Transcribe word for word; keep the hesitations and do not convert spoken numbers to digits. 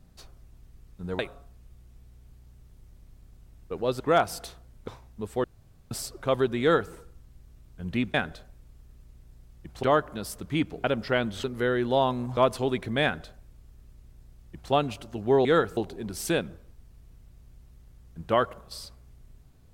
And there was light. But it was rest before darkness covered the earth and deep land. Darkness, the people. Adam transitioned very long God's holy command. He plunged the world, the earth, into sin and darkness.